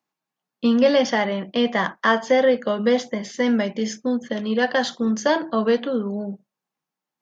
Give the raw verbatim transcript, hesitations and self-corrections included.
Ingelesaren eta atzerriko beste zenbait hizkuntzen irakaskuntzan hobetu dugu.